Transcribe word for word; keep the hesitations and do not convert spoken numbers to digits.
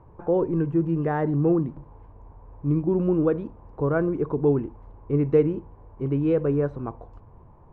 ko ino jogi ngaari mawndi ni nguru mun waɗi ko ranwi e ko ɓowli ene dari ene yeeɓa yeeso makko.